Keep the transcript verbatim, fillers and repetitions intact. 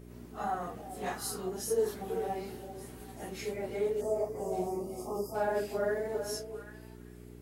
Um, yeah, so this is my entry I did on five words.